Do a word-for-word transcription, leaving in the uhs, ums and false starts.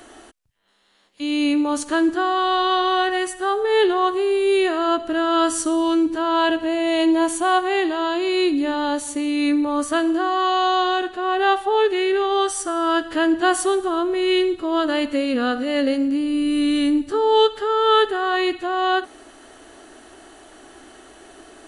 Imos cantar esta melodía pra sontar penas a velaillas. Imos andar cara folgueirosa, canta son domin con aiteira de lendín, toca gaita.